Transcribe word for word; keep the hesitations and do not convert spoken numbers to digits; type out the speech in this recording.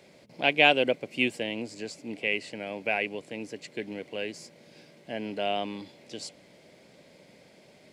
I gathered up a few things just in case, you know, valuable things that you couldn't replace, and um, just